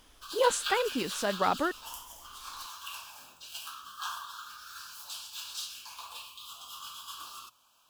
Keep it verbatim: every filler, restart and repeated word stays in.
Yes, thank you, said Robert.